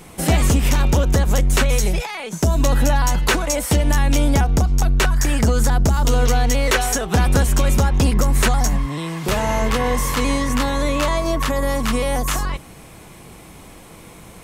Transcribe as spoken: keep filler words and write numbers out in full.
Фесиха будто в теле. Бомбохлад, курицы на меня. Бегу за бабло, run it up. Собрат сквозь баб и гонфа. Я гостиз, но я не продавец.